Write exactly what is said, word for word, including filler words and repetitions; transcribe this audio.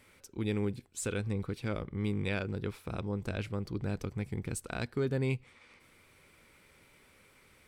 Ugyanúgy szeretnénk, hogyha minél nagyobb felbontásban tudnátok nekünk ezt elküldeni.